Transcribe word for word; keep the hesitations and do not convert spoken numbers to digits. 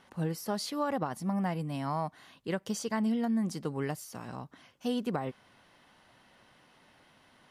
벌써 시월의 마지막 날이네요. 이렇게 시간이 흘렀는지도 몰랐어요. 헤이디 말